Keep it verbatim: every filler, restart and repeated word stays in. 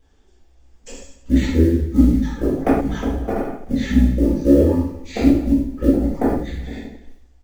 The small village population was served by five separate public houses.